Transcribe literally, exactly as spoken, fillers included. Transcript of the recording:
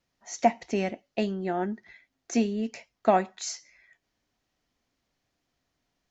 stepdir, eingion, dug, goets,